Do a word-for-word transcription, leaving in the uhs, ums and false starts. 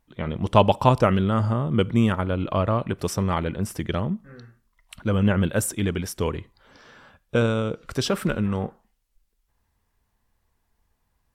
يعني مطابقات عملناها مبنية على الآراء اللي بتصلنا على الانستغرام لما بنعمل أسئلة بالستوري. اكتشفنا أنه